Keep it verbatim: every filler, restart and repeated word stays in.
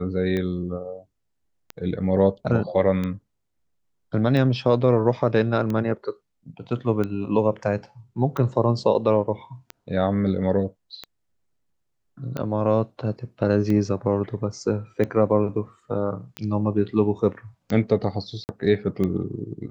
زي ال- الإمارات أل- مؤخرا. ألمانيا مش هقدر أروحها لأن ألمانيا بت- بتطلب اللغة بتاعتها. ممكن فرنسا أقدر أروحها. يا عم الإمارات. الإمارات هتبقى لذيذة برضو، بس فكرة برضو في إن هما بيطلبوا خبرة. أنت تخصصك إيه في